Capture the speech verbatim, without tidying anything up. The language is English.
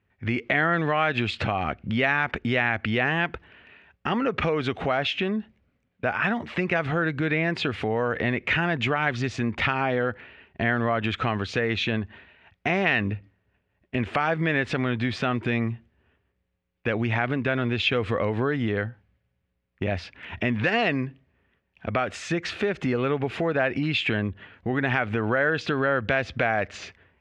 The Aaron Rodgers talk. Yap, yap, yap. I'm going to pose a question that I don't think I've heard a good answer for, and it kind of drives this entire Aaron Rodgers conversation. And in five minutes, I'm going to do something that we haven't done on this show for over a year. Yes. And then about six fifty, a little before that Eastern, we're going to have the rarest of rare best bets